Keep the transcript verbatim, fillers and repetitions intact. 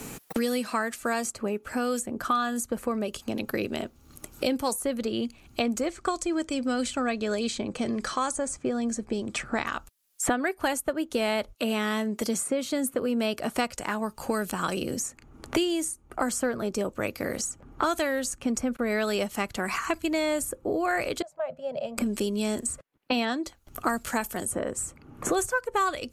Really hard for us to weigh pros and cons before making an agreement. Impulsivity and difficulty with the emotional regulation can cause us feelings of being trapped. Some requests that we get and the decisions that we make affect our core values. These are certainly deal breakers. Others can temporarily affect our happiness, or it just might be an inconvenience, and our preferences. So let's talk about